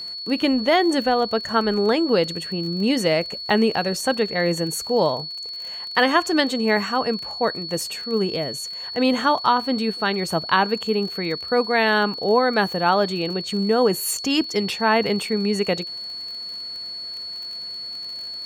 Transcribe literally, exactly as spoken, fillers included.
We can then develop a common language between music and the other subject areas in school. And I have to mention here how important this truly is. I mean, how often do you find yourself advocating for your program or methodology in which you know is steeped in tried and true music education?